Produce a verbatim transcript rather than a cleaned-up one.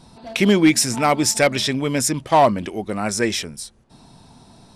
Kimi Weeks is now establishing women's empowerment organizations.